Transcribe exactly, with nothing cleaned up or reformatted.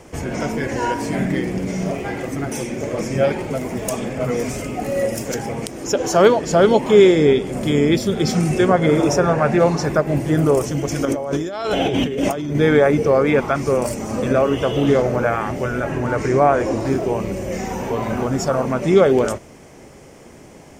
El task de jubilación que personas con discapacidad que están ocupando cargos en empresas. Sabemos, sabemos que, que es, es un tema que esa normativa aún se está cumpliendo cien por ciento a cabalidad. Este, hay un debe ahí todavía, tanto en la órbita pública como la, como la, como la privada, de cumplir con, con, con esa normativa. Y bueno,